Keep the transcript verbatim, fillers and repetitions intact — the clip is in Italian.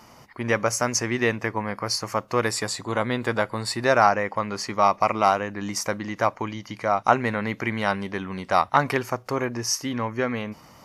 Quindi è abbastanza evidente come questo fattore sia sicuramente da considerare quando si va a parlare dell'instabilità politica, almeno nei primi anni dell'unità. Anche il fattore destino, ovviamente,